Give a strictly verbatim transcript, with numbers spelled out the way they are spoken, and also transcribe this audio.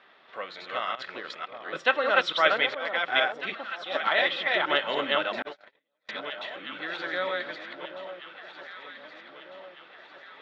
pros and cons. Clear it's not. It's definitely not a surprise to me. Uh, people, I actually did my own M two years ago.